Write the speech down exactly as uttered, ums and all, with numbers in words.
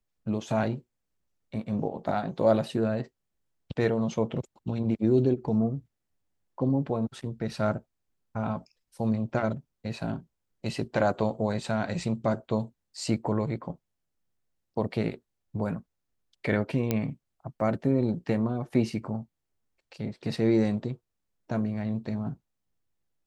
los hay en, en Bogotá, en todas las ciudades, pero nosotros como individuos del común, ¿cómo podemos empezar a fomentar esa, ese trato o esa, ese impacto psicológico? Porque, bueno, creo que aparte del tema físico, que, que es evidente, también hay un tema